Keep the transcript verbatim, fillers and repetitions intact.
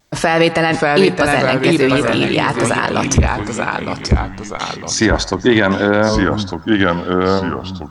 A felvételen, felvételen épp az ellenkezőjét írják az állat. Sziasztok, igen. Sziasztok, igen. Sziasztok.